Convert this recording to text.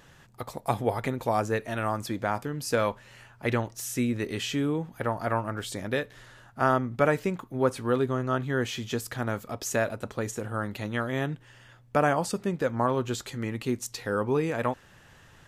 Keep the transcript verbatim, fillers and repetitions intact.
a, cl- a walk-in closet and an ensuite bathroom, so I don't see the issue. I don't I don't understand it. Um, but I think what's really going on here is she's just kind of upset at the place that her and Kenya are in. But I also think that Marlo just communicates terribly. I don't